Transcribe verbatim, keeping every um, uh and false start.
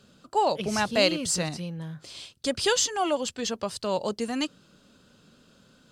Κακό που με απέρριψε. Και ποιος είναι ο λόγος πίσω από αυτό, ότι δεν έχει